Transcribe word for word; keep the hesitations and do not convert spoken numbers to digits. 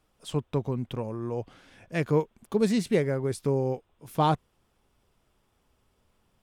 sotto controllo. Ecco, come si spiega questo fatto